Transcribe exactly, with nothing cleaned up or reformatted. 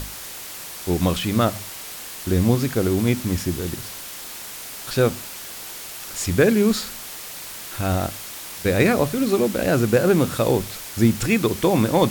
או מרשימה, למוזיקה לאומית מסיבליוס. עכשיו, סיבליוס, הבעיה, או אפילו זו לא בעיה, זה בעיה במרכאות. זה הטריד אותו מאוד,